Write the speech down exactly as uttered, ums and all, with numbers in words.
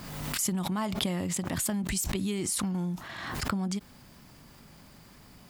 c'est normal que cette personne puisse payer son, comment dire,